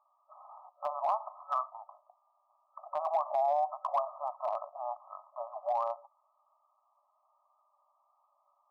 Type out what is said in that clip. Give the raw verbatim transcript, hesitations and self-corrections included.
They want certainty. They want all the questions to have answers. They want